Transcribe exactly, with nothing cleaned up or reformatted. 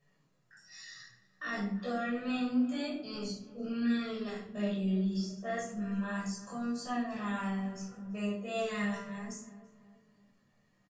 Actualmente es una de las periodistas más consagradas veteranas